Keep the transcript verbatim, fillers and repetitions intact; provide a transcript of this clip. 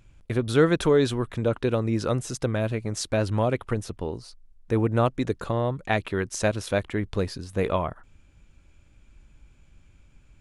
If observatories were conducted on these unsystematic and spasmodic principles, they would not be the calm, accurate, satisfactory places they are.